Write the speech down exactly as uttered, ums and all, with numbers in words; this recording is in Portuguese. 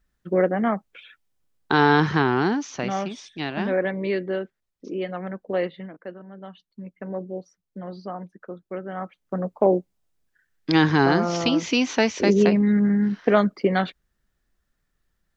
guardanapos. Aham, sei sim, Nós, quando eu senhora. era miúda e andava no colégio, não- cada uma de nós tinha que ter uma bolsa que nós usávamos aqueles guardanapos de pôr no colo. Aham, sim, Ah, sim, sei, sei, e sei. hum, pronto, e nós